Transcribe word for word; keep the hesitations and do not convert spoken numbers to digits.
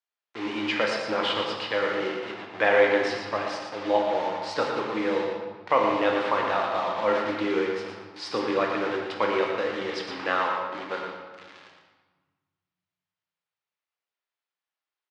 in the interest of national security, buried and suppressed a lot more stuff that we'll probably never find out about, or if we do, it'll still be like another twenty or thirty years from now, even.